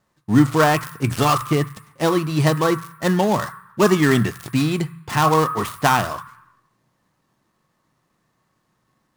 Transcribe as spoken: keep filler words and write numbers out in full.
Roof racks, exhaust kits, L E D headlights, and more. Whether you're into speed, power, or style,